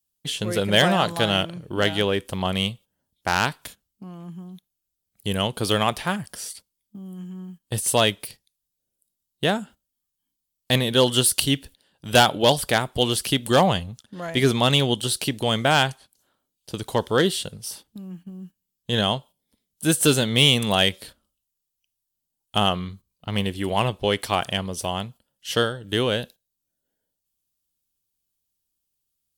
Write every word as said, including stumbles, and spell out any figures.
and they're not going to regulate yeah. the money back, mm-hmm. you know, because they're not taxed. Mm-hmm. It's like, yeah. And it'll just keep, that wealth gap will just keep growing. Right. Because money will just keep going back to the corporations. Mm-hmm. You know, this doesn't mean like, um, I mean, if you want to boycott Amazon, sure, do it.